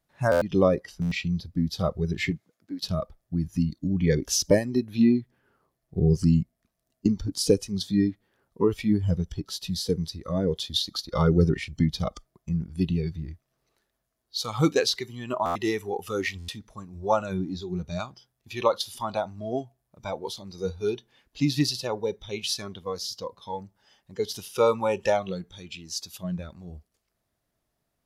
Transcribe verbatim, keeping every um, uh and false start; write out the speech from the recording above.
how you'd like the machine to boot up, whether it should boot up with the audio expanded view or the input settings view, or if you have a Pix two seventy i or two sixty i, whether it should boot up in video view. So I hope that's given you an idea of what version two point ten is all about. If you'd like to find out more about what's under the hood, please visit our webpage sound devices dot com and go to the firmware download pages to find out more.